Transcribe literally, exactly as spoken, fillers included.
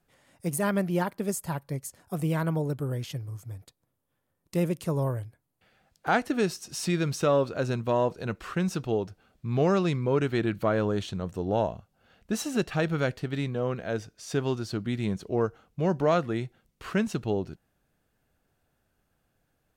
examined the activist tactics of the animal liberation movement. David Killoran. Activists see themselves as involved in a principled, morally motivated violation of the law. This is a type of activity known as civil disobedience, or more broadly, principled.